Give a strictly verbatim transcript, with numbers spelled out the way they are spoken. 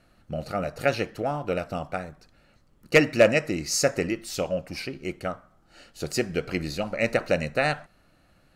montrant la trajectoire de la tempête. Quelles planètes et satellites seront touchés et quand? Ce type de prévision interplanétaire